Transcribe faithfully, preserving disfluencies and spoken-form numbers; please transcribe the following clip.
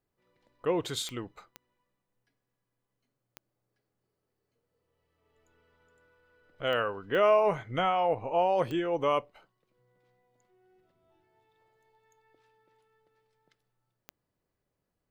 Go to sloop. There we go. Now all healed up.